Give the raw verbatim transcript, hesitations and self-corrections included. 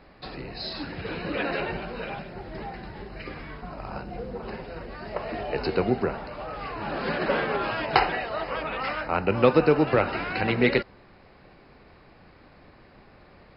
It's a double brandy. And another double brandy. Can he make it?